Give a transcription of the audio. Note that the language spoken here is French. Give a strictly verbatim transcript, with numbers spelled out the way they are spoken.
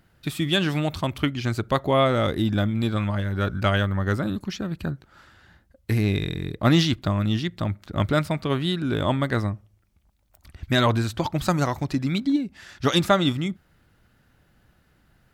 Tu suis, viens, je vous montre un truc, je ne sais pas quoi. Et il l'a amené dans le mari- derrière le magasin, il est couché avec elle. Et en Égypte, hein, en Égypte, en, en plein centre-ville, en magasin. Mais alors, des histoires comme ça, mais raconter des milliers. Genre, une femme est venue.